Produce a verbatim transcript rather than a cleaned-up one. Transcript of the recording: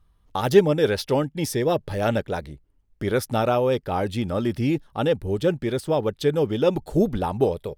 આજે મને રેસ્ટોરન્ટની સેવા ભયાનક લાગી. પીરસનારાઓએ કાળજી ન લીધી અને ભોજન પીરસવા વચ્ચેનો વિલંબ ખૂબ લાંબો હતો.